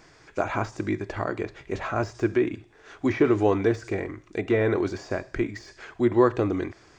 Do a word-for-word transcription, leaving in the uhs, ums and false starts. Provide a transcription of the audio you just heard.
That has to be the target. It has to be. We should have won this game. Again, it was a set piece. We'd worked on them in